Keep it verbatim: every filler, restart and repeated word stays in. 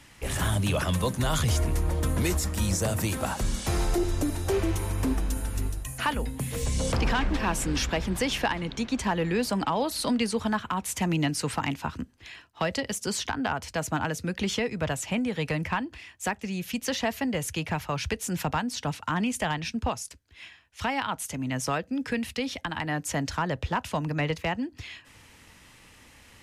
Radio Hamburg Nachrichten mit Gisa Weber. Hallo. Die Krankenkassen sprechen sich für eine digitale Lösung aus, um die Suche nach Arztterminen zu vereinfachen. Heute ist es Standard, dass man alles Mögliche über das Handy regeln kann, sagte die Vizechefin des G K V-Spitzenverbands Stoff Anis der Rheinischen Post. Freie Arzttermine sollten künftig an eine zentrale Plattform gemeldet werden.